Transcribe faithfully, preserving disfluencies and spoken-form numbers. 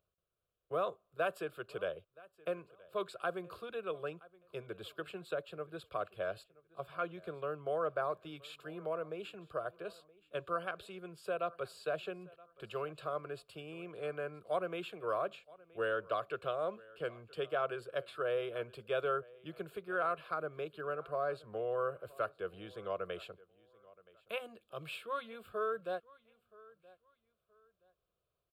Well, that's it for today. And folks, I've included a link in the description section of this podcast of how you can learn more about the extreme automation practice and perhaps even set up a session to join Tom and his team in an automation garage where Doctor Tom can take out his X-ray and together you can figure out how to make your enterprise more effective using automation. And I'm sure you've heard that